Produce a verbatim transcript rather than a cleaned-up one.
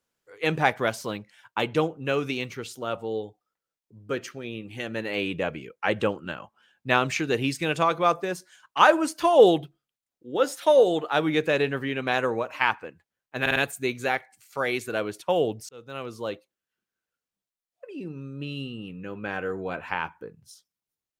Impact Wrestling. I don't know the interest level between him and A E W. I don't know. Now, I'm sure that he's going to talk about this. I was told, was told I would get that interview no matter what happened. And that's the exact phrase that I was told. So then I was like, what do you mean no matter what happens?